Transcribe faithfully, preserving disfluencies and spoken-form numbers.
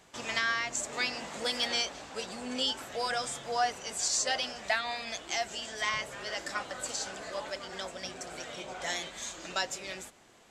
Nicki Minaj, spring blinging it with Unique Auto Sports is shutting down every last bit of competition. You already know when they do, they get done. I'm about to, you know what I'm saying?